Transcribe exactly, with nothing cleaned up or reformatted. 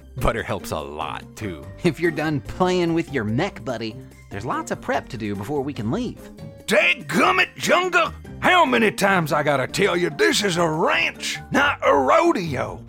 Butter helps a lot, too. If you're done playing with your mech buddy, there's lots of prep to do before we can leave. Dadgummit, Junga! How many times I gotta tell you this is a ranch, not a rodeo?